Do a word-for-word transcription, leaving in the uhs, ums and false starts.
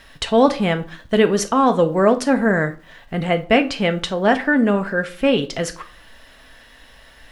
told him that it was all the world to her, and had begged him to let her know her fate as